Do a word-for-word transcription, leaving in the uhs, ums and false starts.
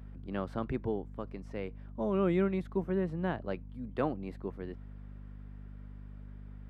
You know, some people fucking say, oh no, you don't need school for this and that. Like, you don't need school for this.